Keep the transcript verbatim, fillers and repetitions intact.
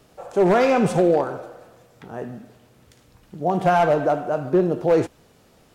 It's a ram's horn. I, one time I've, I've been to a place